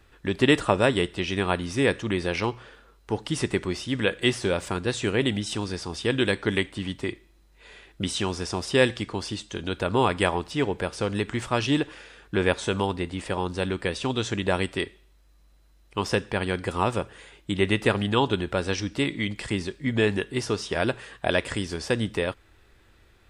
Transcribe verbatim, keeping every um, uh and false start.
Le télétravail a été généralisé à tous les agents pour qui c'était possible, et ce afin d'assurer les missions essentielles de la collectivité. Missions essentielles qui consistent notamment à garantir aux personnes les plus fragiles le versement des différentes allocations de solidarité. En cette période grave, il est déterminant de ne pas ajouter une crise humaine et sociale à la crise sanitaire